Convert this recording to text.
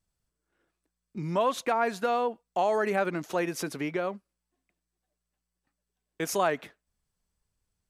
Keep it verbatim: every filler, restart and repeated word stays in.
Most guys, though, already have an inflated sense of ego. It's like,